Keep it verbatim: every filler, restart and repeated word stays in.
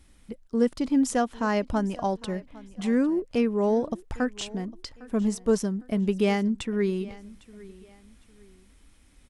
lifted himself high upon the altar, drew a roll of parchment from his bosom, and began to read.